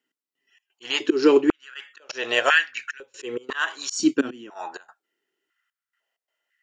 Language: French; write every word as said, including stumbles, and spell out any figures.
Il est aujourd'hui directeur général du club féminin Issy Paris Hand.